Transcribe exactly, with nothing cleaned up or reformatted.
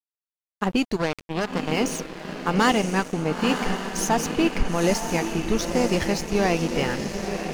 Adituek diotenez, hamar emakumetik zazpik molestiak dituzte digestioa egitean.